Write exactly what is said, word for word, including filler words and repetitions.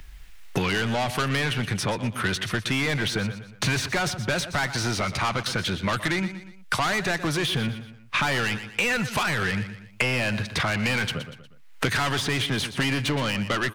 Lawyer and law firm management consultant Christopher T. Anderson, to discuss best practices on topics such as marketing, client acquisition, hiring and firing, and time management. The conversation is free to join, but